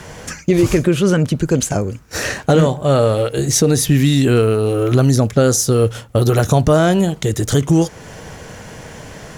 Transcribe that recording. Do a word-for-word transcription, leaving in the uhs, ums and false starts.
Il y avait quelque chose un petit peu comme ça, oui. Alors, euh, il s'en est suivi euh, la mise en place euh, de la campagne, qui a été très courte.